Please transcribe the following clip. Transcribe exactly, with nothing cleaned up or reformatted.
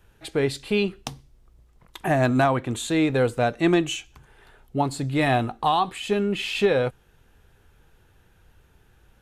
backspace key, and now we can see there's that image. Once again, Option Shift